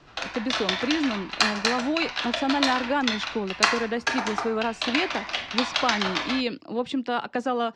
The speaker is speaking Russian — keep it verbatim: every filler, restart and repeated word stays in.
Табисон признан главой национальной органной школы, которая достигла своего расцвета в Испании и, в общем-то, оказала